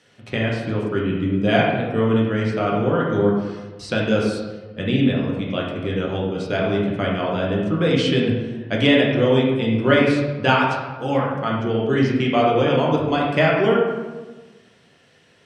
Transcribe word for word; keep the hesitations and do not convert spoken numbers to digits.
Cast, feel free to do that at grow into grace dot org or send us an email if you'd like to get a hold of us. That way you can find all that information. Again, at growing in grace dot org. I'm Joel Brueseke, by the way, along with Mike Kapler.